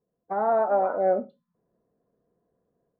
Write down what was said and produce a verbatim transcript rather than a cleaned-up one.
เออเออเออ